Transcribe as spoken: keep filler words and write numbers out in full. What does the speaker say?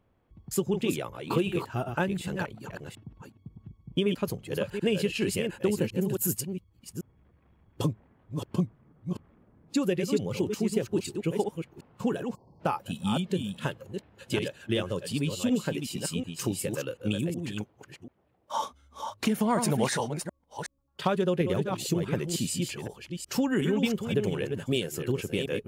似乎这样可以给他安全感一样，因为他总觉得那些视线都在跟着自己。砰啊砰啊！就在这些魔兽出现不久之后，突然大地一阵颤抖，接着两道极为凶悍的气息出现在了迷雾之中。啊！巅峰二境的魔兽！察觉到这两股凶悍的气息之后，出日佣兵团的众人面色都是变得